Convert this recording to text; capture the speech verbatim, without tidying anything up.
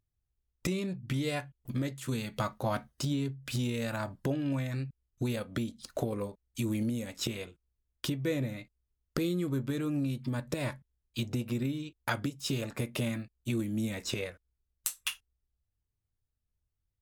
Tin byek me cwer pa kot tye pyera abongwen wi abic kulo i wi mia acel. Ki bene piny obedo ng'ic matek i digri abicel keken i wi mia acel.